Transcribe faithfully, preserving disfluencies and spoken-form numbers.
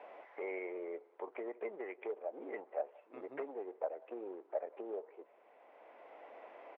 eh, porque depende de qué herramientas, uh-huh. depende de para qué, para qué objetivo.